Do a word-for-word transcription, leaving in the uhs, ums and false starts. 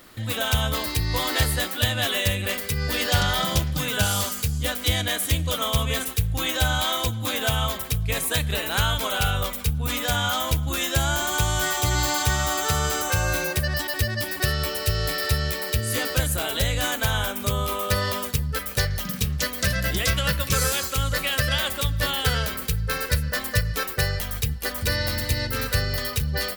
Cuidado con ese plebe alegre, cuidado, cuidado, ya tiene cinco novias. Cuidado, cuidado, que se cree enamorado. Cuidado, cuidado. Siempre sale ganando. Y ahí te vas con Roberto, no te quedes atrás, compa.